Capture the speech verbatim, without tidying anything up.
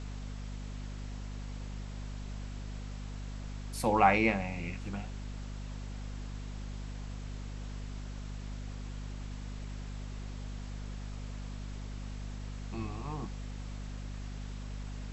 โซไลท์อะไรใช่ไหมอืม